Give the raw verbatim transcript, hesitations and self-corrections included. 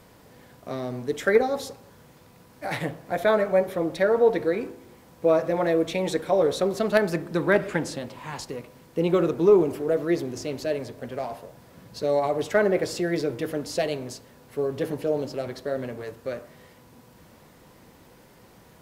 Um, the trade-offs, I found it went from terrible to great, but then when I would change the colors, some, sometimes the, the red print's fantastic. Then you go to the blue, and for whatever reason, with the same settings, it printed awful. So I was trying to make a series of different settings for different filaments that I've experimented with. But